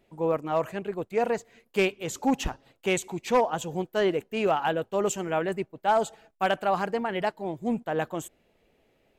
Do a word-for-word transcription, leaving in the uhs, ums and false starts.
gobernador Henry Gutiérrez, que escucha, que escuchó a su junta directiva, a lo, todos los honorables diputados, para trabajar de manera conjunta la construcción